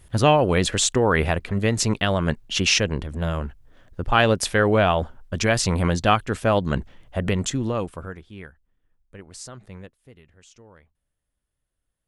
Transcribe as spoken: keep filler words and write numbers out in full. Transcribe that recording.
As always, her story had a convincing element she shouldn't have known. The pilot's farewell, addressing him as Doctor Feldman, had been too low for her to hear, but it was something that fitted her story.